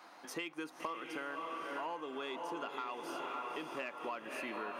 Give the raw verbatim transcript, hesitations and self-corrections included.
take this punt return all the way to the house. Impact wide receiver.